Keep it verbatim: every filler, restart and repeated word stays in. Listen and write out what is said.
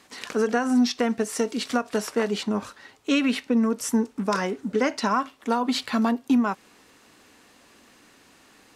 Also das ist ein Stempelset. Ich glaube, das werde ich noch ewig benutzen, weil Blätter, glaube ich, kann man immer